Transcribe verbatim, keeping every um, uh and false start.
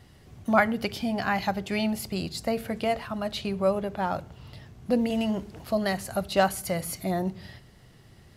Martin Luther King I Have a Dream speech, they forget how much he wrote about the meaningfulness of justice and